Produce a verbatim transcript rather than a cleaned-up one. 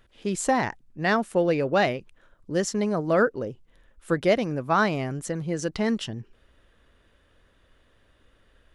He sat, now fully awake, listening alertly, forgetting the viands in his attention.